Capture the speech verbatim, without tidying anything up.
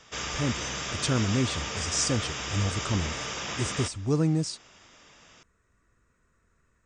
Penta, determination is essential in overcoming them. It's this willingness